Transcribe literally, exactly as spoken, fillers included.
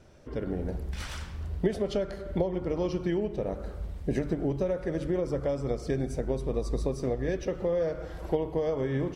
termine. Mi smo čak mogli predložiti i utorak. Međutim, utorak je već bila zakazana sjednica Gospodarsko-socijalnog vijeća koja je, koliko evo i jučer